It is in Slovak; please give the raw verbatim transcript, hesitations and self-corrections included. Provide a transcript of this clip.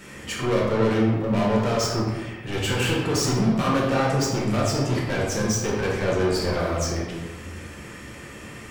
Ja položím, mám otázku, že čo všetko si pamätáte z tých dvadsať percent z tej predchádzajúcej relácie?